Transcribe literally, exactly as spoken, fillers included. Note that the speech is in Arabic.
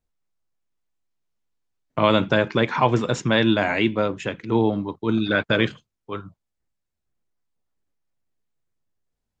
اه، ده انت هتلاقيك حافظ اسماء اللعيبه بشكلهم بكل تاريخ كله.